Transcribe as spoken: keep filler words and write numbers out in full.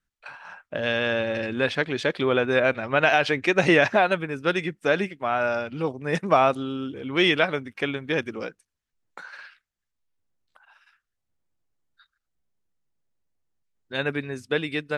آه لا شكل شكل ولا ده انا، ما انا عشان كده هي انا بالنسبه لي جبتها لك مع الاغنيه مع ال- الوي اللي احنا بنتكلم بيها دلوقتي. انا بالنسبه لي جدا